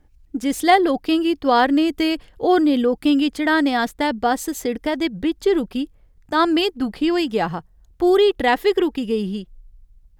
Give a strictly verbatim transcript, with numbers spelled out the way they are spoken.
जिसलै लोकें गी तोआरने ते होरनें लोकें गी चढ़ाने आस्तै बस्स सिड़कै दे बिच्च रुकी तां में दुखी होई गेआ हा। पूरी ट्रैफिक रुकी गेई ही।